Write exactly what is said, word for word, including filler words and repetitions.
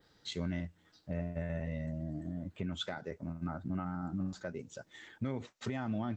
eh, che non scade, non ha, non ha, non ha scadenza. Noi offriamo anche